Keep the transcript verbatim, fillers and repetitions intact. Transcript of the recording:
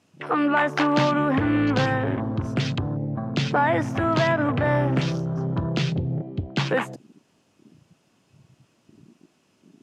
Und weißt du, wo du hin willst? Weißt du, wer du bist? Willst